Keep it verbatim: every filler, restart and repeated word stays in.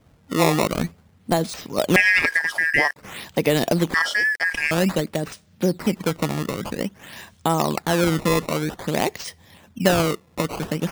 That's like, like, an, like, that's the typical thing I go through. Um, I wouldn't say it's always correct, though, it's just like a